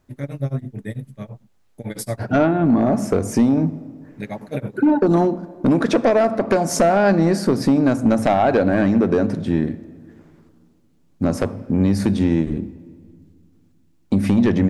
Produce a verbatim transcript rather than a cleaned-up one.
Eu quero andar ali por dentro e tal, conversar com ele. Ah, massa, sim. Legal pra caramba, cara. Eu, não, eu nunca tinha parado para pensar nisso, assim, nessa, nessa área, né? Ainda dentro de, nessa, nisso de, enfim, de